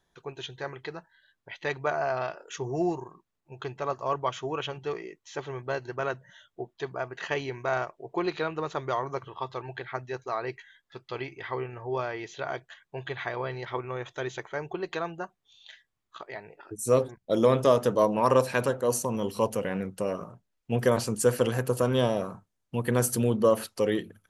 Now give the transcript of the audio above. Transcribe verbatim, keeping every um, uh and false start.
انت كنت عشان تعمل كده محتاج بقى شهور، ممكن ثلاث او اربع شهور عشان ت- تسافر من بلد لبلد، وبتبقى بتخيم بقى، وكل الكلام ده مثلا بيعرضك للخطر. ممكن حد يطلع عليك في الطريق يحاول ان هو يسرقك، ممكن حيوان يحاول ان هو يفترسك، فاهم كل الكلام ده. خ- يعني بالظبط، اللي هو انت هتبقى معرض حياتك اصلا للخطر. يعني انت ممكن عشان تسافر لحتة تانية ممكن ناس تموت بقى في الطريق.